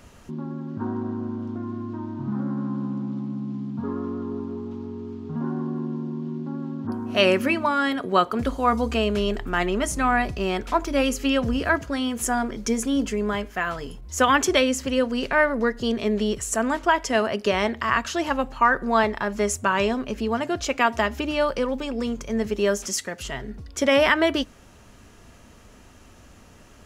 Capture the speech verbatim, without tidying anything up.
Hey everyone, welcome to Horrible Gaming. My name is Nora, and on today's video we are playing some Disney Dreamlight Valley. So on today's video we are working in the Sunlight Plateau again. I actually have a part one of this biome. If you want to go check out that video, it will be linked in the video's description. Today I'm going to be